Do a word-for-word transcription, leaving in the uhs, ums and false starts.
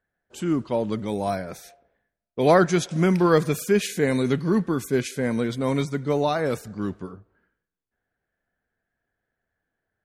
too, called the Goliath. The largest member of the fish family, the grouper fish family, is known as the Goliath grouper.